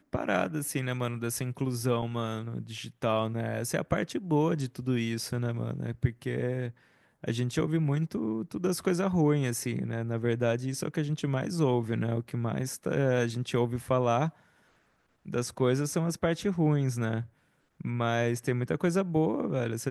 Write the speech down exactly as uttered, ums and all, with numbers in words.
Parada, assim, né, mano, dessa inclusão, mano, digital, né? Essa é a parte boa de tudo isso, né, mano? É porque a gente ouve muito tudo as coisas ruins, assim, né? Na verdade, isso é o que a gente mais ouve, né? O que mais tá- a gente ouve falar das coisas são as partes ruins, né? Mas tem muita coisa boa, velho.